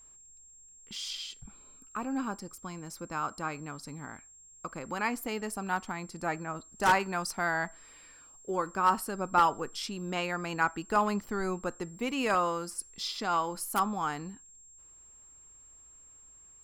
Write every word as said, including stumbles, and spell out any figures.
sh- I don't know how to explain this without diagnosing her. Okay, when I say this, I'm not trying to diagnose diagnose her or gossip about what she may or may not be going through, but the videos show someone